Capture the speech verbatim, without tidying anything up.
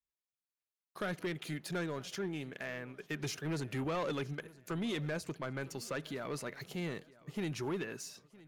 Crash Bandicoot tonight on stream, and it, the stream doesn't do well. It, like, for me, it messed with my mental psyche. I was like, I can't, I can't enjoy this.